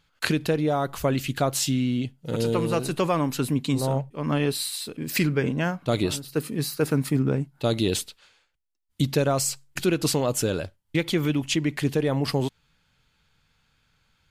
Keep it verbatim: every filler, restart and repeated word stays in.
kryteria kwalifikacji... Znaczy tą zacytowaną przez Mickinsa. No, ona jest Filbey, nie? Tak jest. Stef- jest Stephen Filbey. Tak jest. I teraz, które to są A C L-e? Jakie według ciebie kryteria muszą